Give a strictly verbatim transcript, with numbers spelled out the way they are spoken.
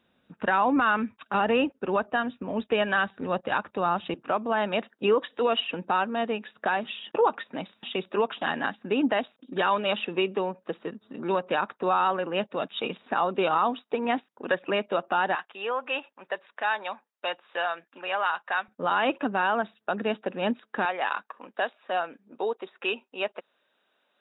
traumām arī, protams, mūsdienās ļoti aktuāli šī problēma ir ilgstošs un pārmērīgs skaišs troksnis. Šīs trokšņainās vides jauniešu vidū tas ir ļoti aktuāli lietot šīs audio austiņas, kuras lieto pārāk ilgi, un tad skaņu pēc uh, lielākā laika vēlas pagriezt ar vien skaļāk, un tas uh, būtiski ietekmē